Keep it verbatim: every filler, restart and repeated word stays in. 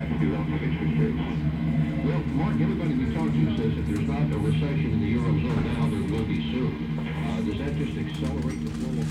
Well, Mark, everybody we talk to says if there's not a recession in the Eurozone now, there will be soon. Uh, does that just accelerate the flow of